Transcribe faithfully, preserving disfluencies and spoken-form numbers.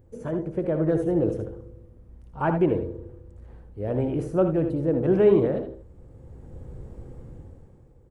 Scientific evidence नहीं मिल सका, आज भी नहीं। यानी इस वक्त जो चीज़ें मिल रही हैं